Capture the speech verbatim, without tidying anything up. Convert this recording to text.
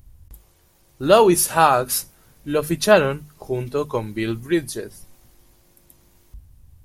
Louis Hawks lo ficharon junto con Bill Bridges.